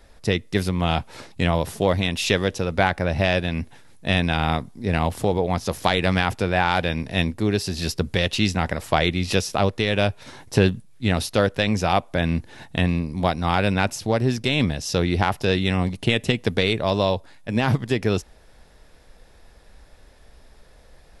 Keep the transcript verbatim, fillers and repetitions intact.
Take gives him a you know a forehand shiver to the back of the head, and and uh, you know Forbort wants to fight him after that, and and Gudas is just a bitch. He's not going to fight. He's just out there to to you know stir things up and and whatnot, and that's what his game is. So you have to you know you can't take the bait. Although in that particular